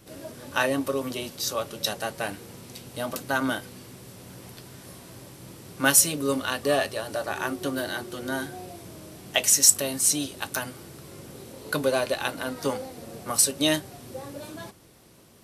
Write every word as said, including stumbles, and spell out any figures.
Ada yang perlu menjadi suatu catatan. Yang pertama, masih belum ada di antara antum dan antuna eksistensi akan keberadaan antum. Maksudnya